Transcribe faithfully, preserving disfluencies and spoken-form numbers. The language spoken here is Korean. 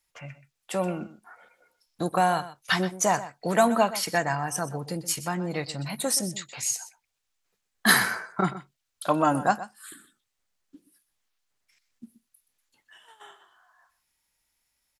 좀 누가 반짝 우렁각 씨가 나와서 모든 집안일을 좀 해줬으면 좋겠어. 너무한가?